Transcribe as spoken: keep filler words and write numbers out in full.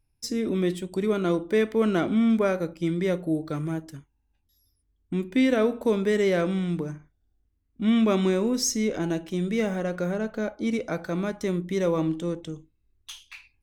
umechukuliwa na upepo na mbwa akakimbia kuukamata. Mpira uko mbele ya mbwa. Mbwa mweusi anakimbia haraka haraka ili akamate mpira wa mtoto.